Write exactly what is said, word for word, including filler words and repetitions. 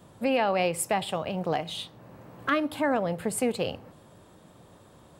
V O A Special English. I'm Carolyn Presutti.